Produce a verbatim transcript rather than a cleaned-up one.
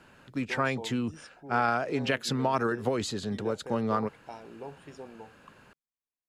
trying to uh, inject some moderate voices into what's going on.